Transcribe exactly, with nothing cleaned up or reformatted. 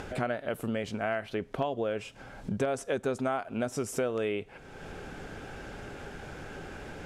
kind of information I actually publish, does it does not necessarily